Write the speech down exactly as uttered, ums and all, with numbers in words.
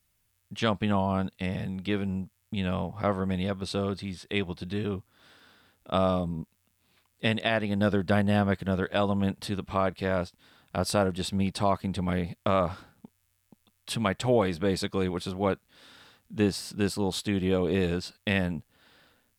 jumping on and giving, you know, however many episodes he's able to do, um, and adding another dynamic, another element to the podcast outside of just me talking to my uh, to my toys, basically, which is what this this little studio is. And